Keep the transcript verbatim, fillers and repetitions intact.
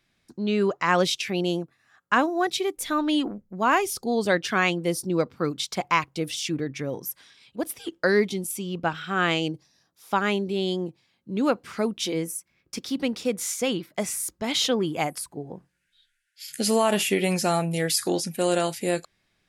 new ALICE training, I want you to tell me why schools are trying this new approach to active shooter drills. What's the urgency behind finding new approaches to keeping kids safe, especially at school? There's a lot of shootings um, near schools in Philadelphia.